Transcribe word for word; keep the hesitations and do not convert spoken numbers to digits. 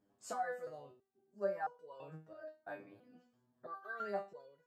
Sorry for the late upload, but I mean, or early upload.